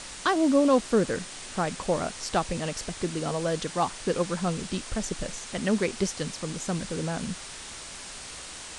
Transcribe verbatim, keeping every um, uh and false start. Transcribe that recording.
"I will go no further," cried Cora, stopping unexpectedly on a ledge of rock that overhung a deep precipice, at no great distance from the summit of the mountain.